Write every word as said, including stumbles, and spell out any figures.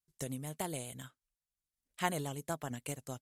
nimeltä Leena. Hänellä oli tapana kertoa